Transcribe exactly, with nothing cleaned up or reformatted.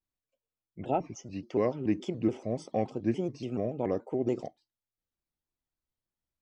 Grâce à cette victoire, l'équipe de France entre définitivement dans la cour des grands.